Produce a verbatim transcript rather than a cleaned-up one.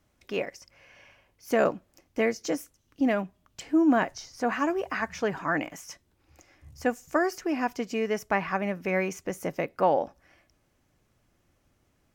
gears. So there's just, you know, too much. So how do we actually harness? So first we have to do this by having a very specific goal.